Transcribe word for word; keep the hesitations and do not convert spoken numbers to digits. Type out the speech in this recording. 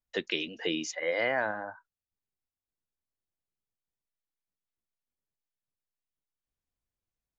sự kiện thì sẽ uh,